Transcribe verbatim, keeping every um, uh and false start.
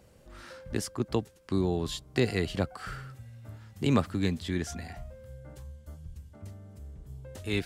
デスクトップを押して、えー、開く。で今復元中ですね。えー、